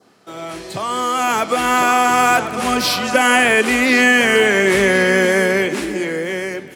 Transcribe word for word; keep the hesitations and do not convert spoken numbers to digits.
تا ابد مشتعلیم